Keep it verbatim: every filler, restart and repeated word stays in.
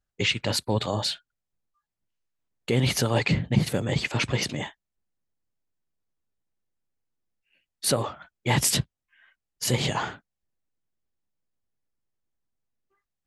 Ich schieb das Boot raus. Geh nicht zurück, nicht für mich, versprich's mir. So, jetzt. Sicher.